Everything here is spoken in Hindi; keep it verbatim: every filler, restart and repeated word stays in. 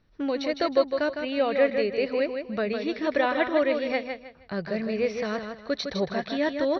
मुझे तो बुक का प्री ऑर्डर देते हुए बड़ी ही घबराहट हो रही है। अगर मेरे साथ कुछ धोखा किया तो?